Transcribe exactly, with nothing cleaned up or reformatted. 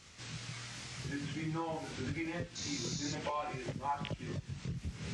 It is to be known that the living entity within the body is not killed.